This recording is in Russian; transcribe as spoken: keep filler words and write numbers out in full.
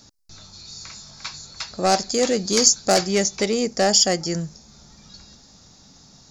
квартира десять подъезд три этаж один